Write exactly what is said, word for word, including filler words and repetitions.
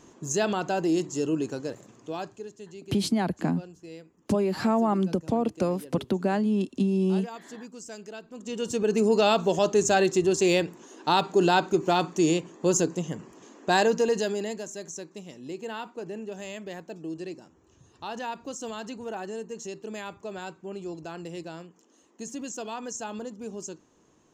Pieśniarka. Pojechałam do Porto w Portugalii i पैरों तले जमीनें घसक सकते हैं, लेकिन आपका दिन जो है बेहतर गुजरेगा। आज आपको सामाजिक व राजनीतिक क्षेत्र में आपका महत्वपूर्ण योगदान रहेगा। किसी भी सभा में सम्मानित भी हो सकता